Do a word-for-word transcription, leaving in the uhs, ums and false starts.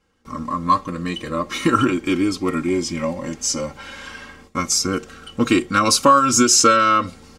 I'm, I'm not going to make it up here. It, it is what it is, you know. It's uh, that's it. Okay, now as far as this uh,